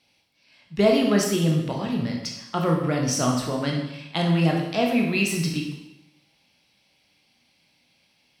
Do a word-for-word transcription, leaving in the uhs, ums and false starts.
Betty was the embodiment of a Renaissance woman, and we have every reason to be